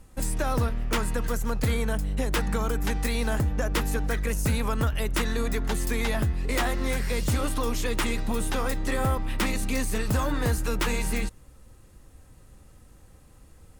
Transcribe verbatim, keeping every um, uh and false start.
Стало, просто посмотри на этот город витрина. Да тут все так красиво, но эти люди пустые. Я не хочу слушать их пустой трёп. Виски со льдом вместо тысяч.